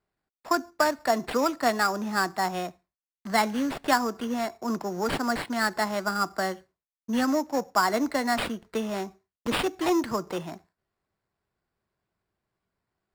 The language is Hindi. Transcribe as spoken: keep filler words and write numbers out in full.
खुद पर कंट्रोल करना उन्हें आता है, वैल्यूज क्या होती हैं उनको वो समझ में आता है, वहाँ पर नियमों को पालन करना सीखते हैं, डिसिप्लिन्ड होते हैं।